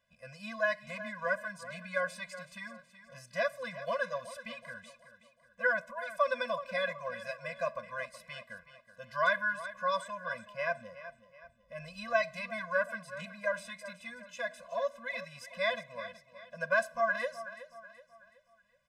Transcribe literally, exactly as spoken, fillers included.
And the E L A C D B reference D B R sixty-two is definitely one of those speakers. There are three fundamental categories that make up a great speaker: the drivers, crossover, and cabinet. And the E L A C D B reference D B R sixty-two checks all three of these categories. And the best part is,